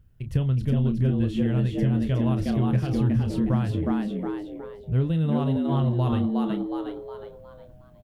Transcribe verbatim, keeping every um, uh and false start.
I think Tillman's going to look good this year, and I think Tillman's got a lot of skill guys who are going to surprise you. They're leaning a lot on a lot of